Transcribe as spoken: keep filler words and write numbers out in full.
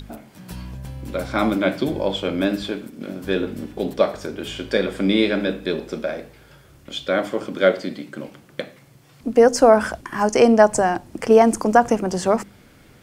Daar gaan we naartoe als we mensen willen contacten. Dus telefoneren met beeld erbij. Dus daarvoor gebruikt u die knop. Ja. Beeldzorg houdt in dat de cliënt contact heeft met de zorg.